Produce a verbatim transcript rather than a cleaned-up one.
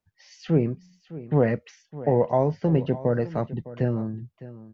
Shrimps, crabs are also major products of the town.